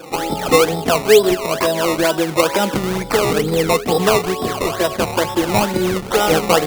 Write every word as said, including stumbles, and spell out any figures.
Une favoris quand elle me regarde, elle me voit qu'un pico. Elle me met pour ma bouche, pour faire faire passer mon nuque. Y'a pas de